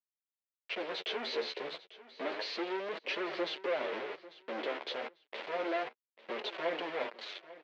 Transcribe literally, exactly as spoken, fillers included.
She has two sisters, Maxine Childress Brown and Doctor Carla Matilda Watts.